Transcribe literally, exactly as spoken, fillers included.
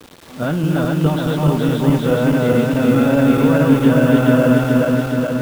أن نتصف بالصفات والجلال